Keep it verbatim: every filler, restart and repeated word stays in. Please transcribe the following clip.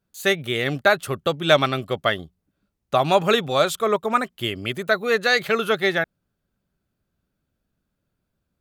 ସେ ଗେମ୍‌ଟା ଛୋଟ ପିଲାମାନଙ୍କ ପାଇଁ । ତମ ଭଳି ବୟସ୍କ ଲୋକମାନେ କେମିତି ତା'କୁ ଏ ଯାଏଁ ଖେଳୁଚ କେଜାଣି?